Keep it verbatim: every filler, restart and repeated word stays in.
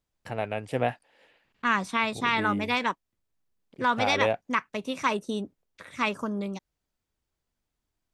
ขนาดนั้นใช่ไหมอ่าใช่โหใช่เราดีไม่ได้แบบเราไม่ได้แบบหาเลยอะหนักไปที่ใครทีใครคนนึง